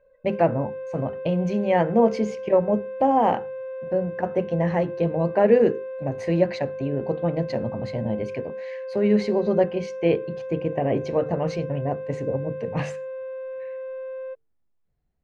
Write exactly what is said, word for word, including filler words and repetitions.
メカのそのエンジニアの知識を持った文化的な背景も分かる、まあ、通訳者っていう言葉になっちゃうのかもしれないですけど、そういう仕事だけして生きていけたら一番楽しいのになってすごい思ってます。